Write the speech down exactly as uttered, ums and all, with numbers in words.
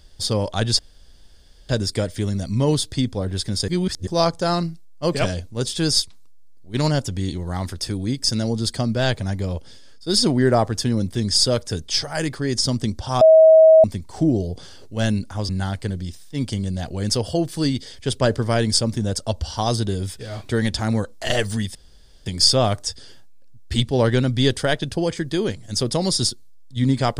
So I just had this gut feeling that most people are just going to say, we lockdown. Okay, yep. let's just, we don't have to be around for two weeks and then we'll just come back. And I go, so this is a weird opportunity when things suck to try to create something positive, something cool, when I was not going to be thinking in that way. And so hopefully just by providing something that's a positive yeah. during a time where everything sucked, people are going to be attracted to what you're doing. And so it's almost this unique opportunity